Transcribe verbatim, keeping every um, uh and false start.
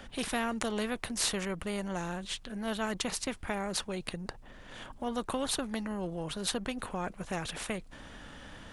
He found the liver considerably enlarged and the digestive powers weakened, while the course of mineral waters had been quite without effect.